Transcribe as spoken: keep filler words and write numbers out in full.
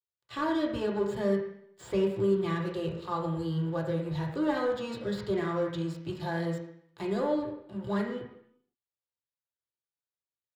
how to be able to safely navigate Halloween, whether you have food allergies or skin allergies, because I know one